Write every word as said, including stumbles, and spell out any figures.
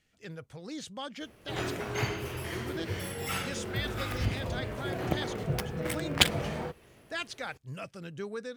In the police budget, that's got nothing to do with it. Dismantling the anti-crime task force, the clean budget, that's got nothing to do with it